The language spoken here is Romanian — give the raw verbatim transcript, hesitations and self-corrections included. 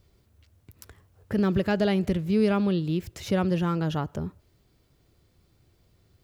Când am plecat de la interviu, eram în lift și eram deja angajată.